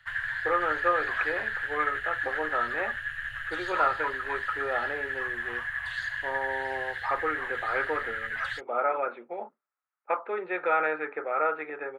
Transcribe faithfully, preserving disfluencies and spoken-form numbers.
그러면서 이렇게 그걸 딱 먹은 다음에 그리고 나서 이제 그 안에 있는 이제 어 밥을 이제 말거든. 말아가지고 밥도 이제 그 안에서 이렇게 말아지게 되면